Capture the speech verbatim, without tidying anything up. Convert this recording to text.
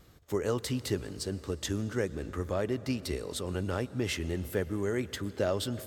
For L T Timmons and Platoon Dregman provided details on a night mission in February two thousand